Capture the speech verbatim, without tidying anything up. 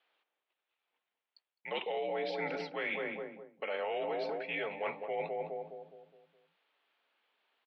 Not always in this way, but I always appear in one form.